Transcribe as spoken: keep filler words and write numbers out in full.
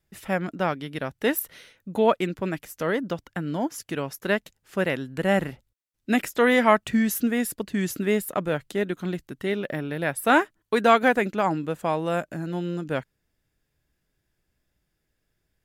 Fem dager gratis. Gå inn på nextory.no skråstrek foreldrer. Nextory har tusenvis på tusenvis av bøker du kan lytte til eller lese. Og i dag har jeg tenkt å anbefale noen bøker.